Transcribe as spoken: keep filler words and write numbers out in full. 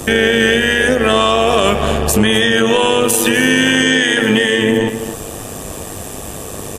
Смилостивний.